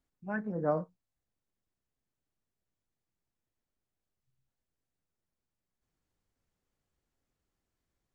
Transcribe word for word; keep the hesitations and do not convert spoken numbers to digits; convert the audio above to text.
Ah, que legal.